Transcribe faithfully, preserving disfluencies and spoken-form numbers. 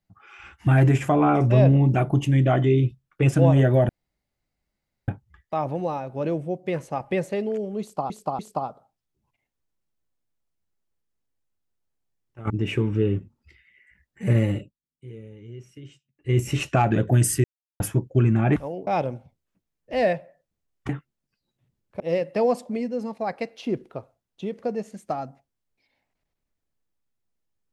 Mas deixa eu te falar, Sério? vamos dar continuidade aí. Pensa no aí Bora. agora. Tá, vamos lá. Agora eu vou pensar. Pensei no, no estado. Estado. Estado. Tá, deixa eu ver. É, é, esse, esse estado é conhecido pela sua culinária. Então, cara, é. É, tem umas comidas, vamos falar, que é típica. Típica desse estado.